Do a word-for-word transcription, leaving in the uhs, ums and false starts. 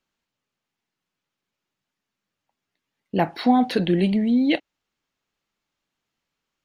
La pointe de l'aiguille